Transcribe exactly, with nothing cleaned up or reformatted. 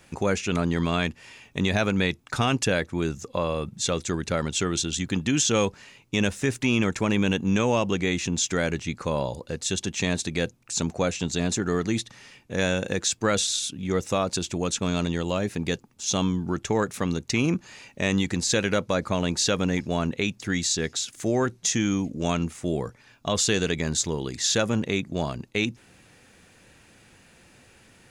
question on your mind and you haven't made contact with uh, South Shore Retirement Services, you can do so in a fifteen or twenty minute no-obligation strategy call. It's just a chance to get some questions answered, or at least uh, express your thoughts as to what's going on in your life and get some retort from the team. And you can set it up by calling seven eight one, eight three six, four two one four. I'll say that again slowly, seven eight one, eight